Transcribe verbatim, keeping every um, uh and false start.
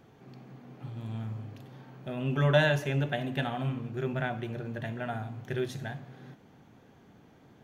உங்களோட சேர்ந்து பயணிக்க நானும் விரும்புகிறேன் அப்படிங்கிறது இந்த டைமில் நான் தெரிவிச்சுக்கிறேன்.